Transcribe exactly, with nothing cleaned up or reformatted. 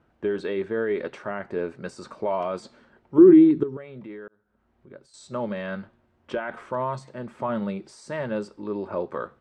There's a very attractive Missus Claus, Rudy the reindeer, we got Snowman, Jack Frost, and finally Santa's little helper.